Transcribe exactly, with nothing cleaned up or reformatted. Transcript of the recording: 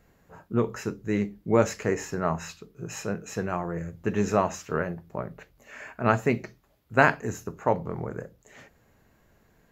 looks at the worst case scenario, the disaster endpoint. And I think that is the problem with it.